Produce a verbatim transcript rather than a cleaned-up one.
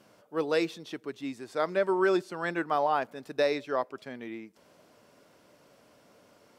relationship with Jesus. I've never really surrendered my life. Then today is your opportunity.